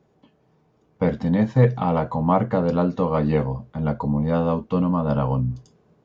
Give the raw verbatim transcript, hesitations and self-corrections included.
Pertenece a la comarca del Alto Gállego, en la comunidad autónoma de Aragón.